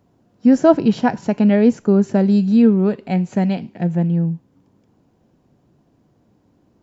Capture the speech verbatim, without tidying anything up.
Yusof Ishak Secondary School Selegie Road and Sennett Avenue